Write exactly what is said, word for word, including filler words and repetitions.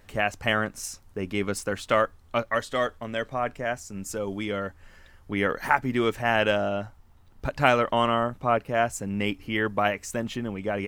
cast parents. They gave us their start, uh, our start on their podcast, and so we are we are happy to have had uh, Tyler on our podcast and Nate here by extension, and we got to